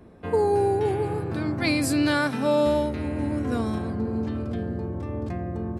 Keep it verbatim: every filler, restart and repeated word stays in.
Ooh, the reason I hold on